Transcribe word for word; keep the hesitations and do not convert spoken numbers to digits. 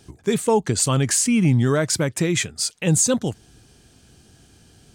They focus on exceeding your expectations and simple.